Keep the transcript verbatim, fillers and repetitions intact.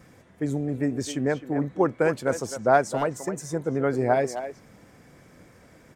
fez um investimento importante nessa cidade, são mais de cento e sessenta milhões de reais